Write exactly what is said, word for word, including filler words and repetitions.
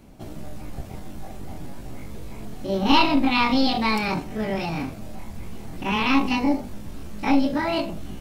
Si her praví, pane Skurvine. Krát to, co ti povím?